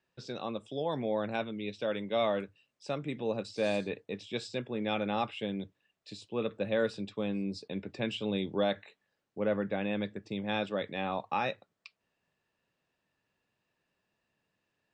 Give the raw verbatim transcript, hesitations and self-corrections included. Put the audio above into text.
on the floor more and have him be a starting guard. Some people have said it's just simply not an option to split up the Harrison twins and potentially wreck whatever dynamic the team has right now. I